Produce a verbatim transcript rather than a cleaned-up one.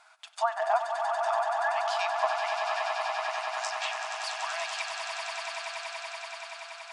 To play the F chord, though, we're going to keep our main positions. We're going to keep